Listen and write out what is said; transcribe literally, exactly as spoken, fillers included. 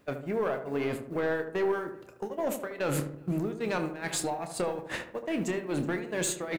a viewer, I believe, where they were a little afraid of losing on max loss. So what they did was bring in their strike